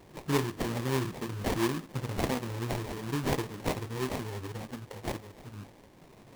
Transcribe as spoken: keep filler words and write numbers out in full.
Vinculada a informació adreçada als usuaris sobre el servei col·laborat en qualsevol format.